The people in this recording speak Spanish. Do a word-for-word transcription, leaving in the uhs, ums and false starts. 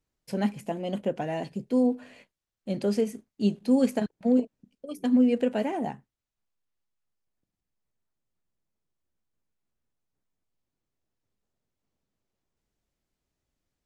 personas que están menos preparadas que tú. Entonces, y tú estás muy, tú estás muy bien preparada.